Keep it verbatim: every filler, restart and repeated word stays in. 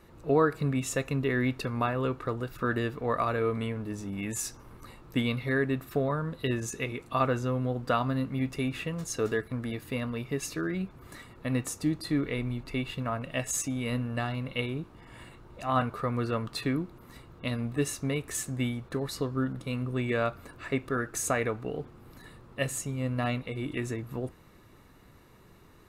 or it can be secondary to myeloproliferative or autoimmune disease. The inherited form is a autosomal dominant mutation, so there can be a family history, and it's due to a mutation on S C N nine A on chromosome two, and this makes the dorsal root ganglia hyperexcitable. S C N nine A is a volt